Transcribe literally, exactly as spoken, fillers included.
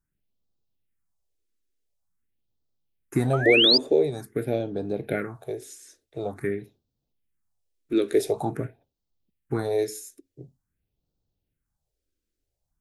Tienen buen ojo y después saben vender caro, que es lo que, lo que se ocupa. Pues